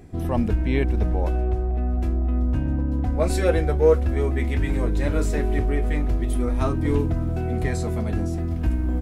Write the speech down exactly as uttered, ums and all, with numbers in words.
from the pier to the boat. Once you are in the boat, we will be giving you a general safety briefing which will help you in case of emergency.